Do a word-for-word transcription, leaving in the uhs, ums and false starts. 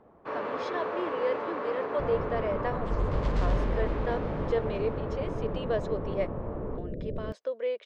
हमेशा अपनी rear view mirror को देखता रहता हूँ, खासकर तब जब मेरे पीछे सिटी बस होती है। उनके पास तो ब्रेक